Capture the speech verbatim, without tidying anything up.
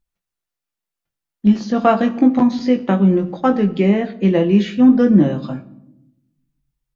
Il sera récompensé par une croix de guerre et la Légion d'honneur.